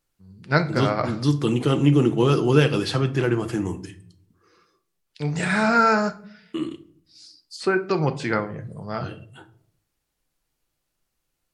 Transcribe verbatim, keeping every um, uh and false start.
なんか、ず、ずっとニコニコニコ穏やかで喋ってられませんので。いやー、うん、それとも違うんやけどな。はい